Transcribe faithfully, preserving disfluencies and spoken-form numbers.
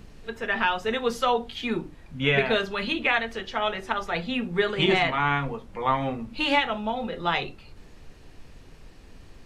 to the house, and it was so cute. Yeah. Because when he got into Charlie's house, like he really his had his mind was blown. He had a moment like